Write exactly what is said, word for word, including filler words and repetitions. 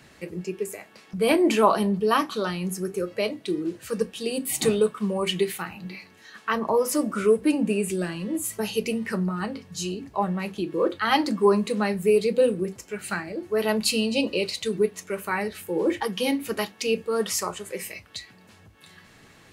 seventy percent. Then draw in black lines with your pen tool for the pleats to look more defined. I'm also grouping these lines by hitting Command G on my keyboard and going to my variable width profile, where I'm changing it to width profile four, again for that tapered sort of effect.